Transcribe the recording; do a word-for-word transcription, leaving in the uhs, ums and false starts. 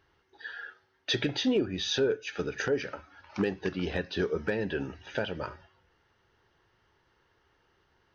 To continue his search for the treasure meant that he had to abandon Fatima.